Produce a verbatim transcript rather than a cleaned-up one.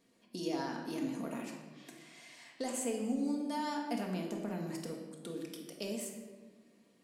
y a, y a mejorar. La segunda herramienta para nuestro toolkit es